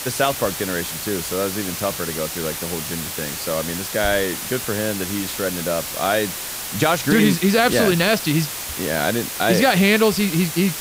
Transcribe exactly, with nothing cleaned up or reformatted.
the South Park generation too, so that was even tougher to go through, like the whole ginger thing. So I mean, this guy, good for him that he's shredding it up. I, Josh Green, dude, he's, he's absolutely yeah. nasty. He's yeah, I didn't. I, he's got handles. He he he